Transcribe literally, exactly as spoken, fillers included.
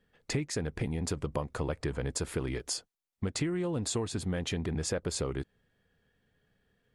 Takes and opinions of the Bunk Collective and its affiliates. Material and sources mentioned in this episode is